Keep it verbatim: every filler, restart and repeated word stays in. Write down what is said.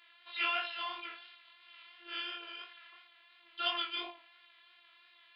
qui rassemble euh, dans le dos.